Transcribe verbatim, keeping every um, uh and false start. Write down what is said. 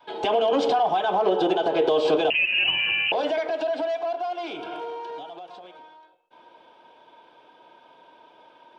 তেমন অনুষ্ঠানও হয় না ভালো যদি না থাকে দর্শকের। ওই জায়গাটা জোরে সরে করতালি।